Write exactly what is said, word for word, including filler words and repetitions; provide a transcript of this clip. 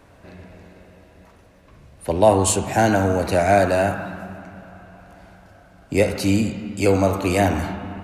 فالله سبحانه وتعالى يأتي يوم القيامة